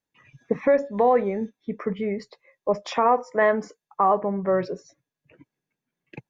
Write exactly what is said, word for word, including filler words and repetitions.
The first volume he produced was Childs Lamb's album Versus.